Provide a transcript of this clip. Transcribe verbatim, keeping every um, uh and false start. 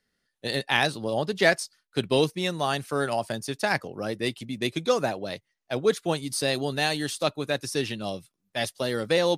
as well on the Jets could both be in line for an offensive tackle, right? They could be, they could go that way. At which point you'd say, well, now you're stuck with that decision of best player available